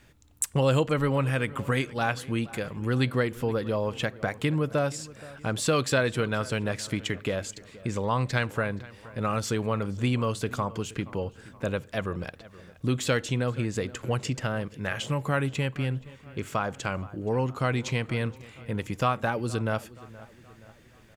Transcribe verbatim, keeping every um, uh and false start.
Well, I hope everyone had a great last week. I'm really grateful that y'all have checked back in with us. I'm so excited to announce our next featured guest. He's a longtime friend and honestly one of the most accomplished people that I've ever met. Luke Sartino, he is a twenty-time national karate champion, a five-time world karate champion, and if you thought that was enough,